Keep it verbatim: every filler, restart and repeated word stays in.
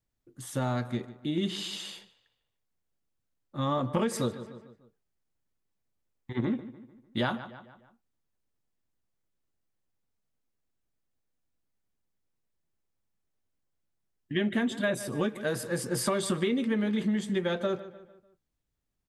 sage ich äh, Brüssel. Mhm. Ja? Wir haben keinen Stress. Ruhig. Es, es, es soll so wenig wie möglich müssen die Wörter